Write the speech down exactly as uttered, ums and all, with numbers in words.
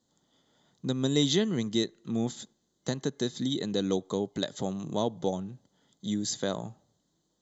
The Malaysian ringgit moved tentatively in the local platform while bond yields fell